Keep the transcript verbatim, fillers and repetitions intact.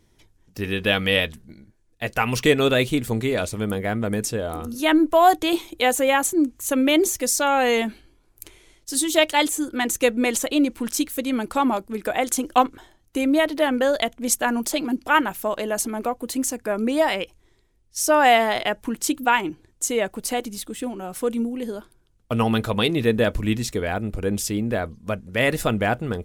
Det er det der med, at, at der måske er noget, der ikke helt fungerer, så vil man gerne være med til at... Jamen, både det. Altså, jeg er sådan, som menneske, så, øh, så synes jeg ikke altid, man skal melde sig ind i politik, fordi man kommer og vil gøre alting om. Det er mere det der med, at hvis der er nogle ting, man brænder for, eller som man godt kunne tænke sig at gøre mere af, så er, er politik vejen til at kunne tage de diskussioner og få de muligheder. Og når man kommer ind i den der politiske verden på den scene der, hvad er det for en verden, man